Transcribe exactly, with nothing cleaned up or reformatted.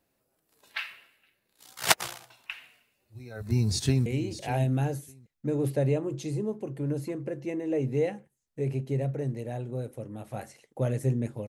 We are being streamed. Y además me gustaría muchísimo porque uno siempre tiene la idea de que quiere aprender algo de forma fácil. ¿Cuál es el mejor